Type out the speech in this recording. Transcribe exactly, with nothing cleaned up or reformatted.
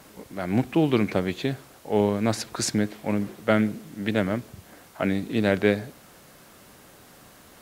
Ben mutlu olurum tabii ki. O nasip kısmet, onu ben bilemem. Hani ileride